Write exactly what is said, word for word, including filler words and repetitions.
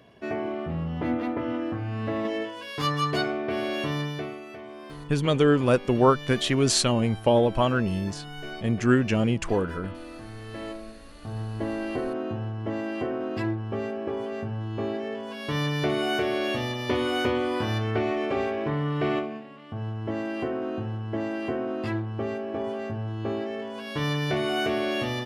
His mother let the work that she was sewing fall upon her knees and drew Johnny toward her.